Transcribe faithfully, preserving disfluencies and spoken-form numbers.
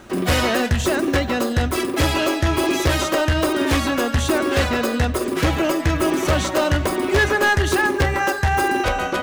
Yere düşen de gellem, kıvrım kıvrım saçların yüzüne düşen de gellem, kıvrım kıvrım saçların yüzüne düşen de